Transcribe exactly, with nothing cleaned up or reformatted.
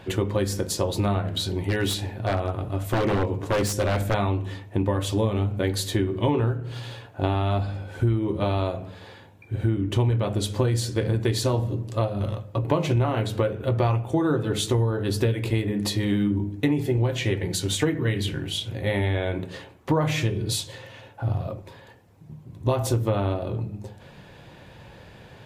to a place that sells knives. And here's uh, a photo of a place that I found in Barcelona, thanks to owner, uh, who uh, who told me about this place. They, they sell uh, a bunch of knives, but about a quarter of their store is dedicated to anything wet shaving, so straight razors and brushes, uh, lots of uh,